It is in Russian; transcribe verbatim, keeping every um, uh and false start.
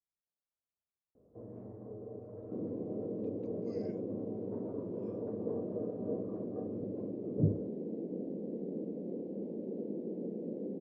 Да тупые.